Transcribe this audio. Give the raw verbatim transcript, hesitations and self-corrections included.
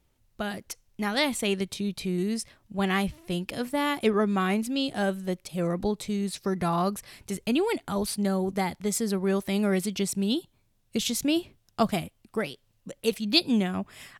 But now that I say the two twos, when I think of that, it reminds me of the terrible twos for dogs. Does anyone else know that this is a real thing, or is it just me? It's just me? Okay, great. If you didn't know,